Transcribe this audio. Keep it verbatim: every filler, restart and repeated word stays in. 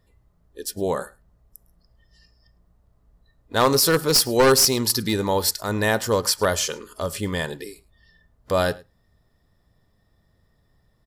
It's war. Now, on the surface, war seems to be the most unnatural expression of humanity, but